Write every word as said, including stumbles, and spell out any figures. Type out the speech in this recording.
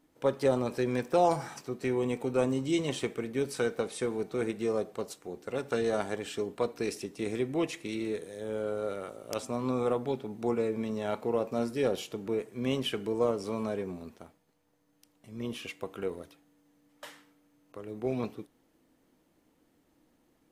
Подтянутый металл, тут его никуда не денешь, и придется это все в итоге делать под споттер. Это я решил потестить и грибочки, и э, основную работу более-менее аккуратно сделать, чтобы меньше была зона ремонта и меньше шпаклевать. По-любому тут